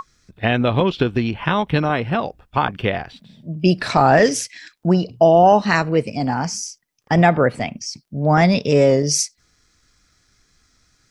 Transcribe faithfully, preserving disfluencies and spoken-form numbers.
and the host of the How Can I Help podcast. Because we all have within us a number of things. One is